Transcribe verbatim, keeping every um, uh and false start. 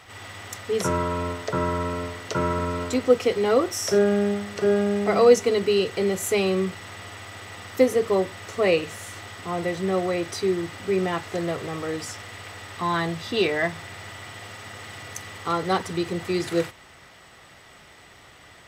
these duplicate notes are always going to be in the same physical place. Uh, there's no way to remap the note numbers on here, uh, not to be confused with